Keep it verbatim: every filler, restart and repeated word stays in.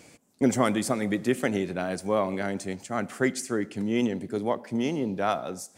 I'm going to try and do something a bit different here today as well. I'm going to try and preach through communion, because what communion does